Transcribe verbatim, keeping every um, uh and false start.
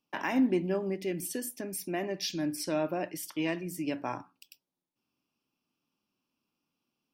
Einbindung mit dem Systems Management Server ist realisierbar.